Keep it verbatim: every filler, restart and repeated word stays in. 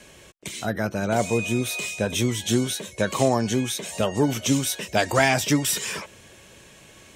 I got that apple juice, that juice juice, that corn juice, that roof juice, that grass juice.